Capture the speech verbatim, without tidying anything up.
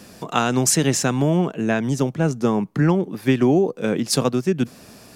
a annoncé récemment la mise en place d'un plan vélo. Euh, il sera doté de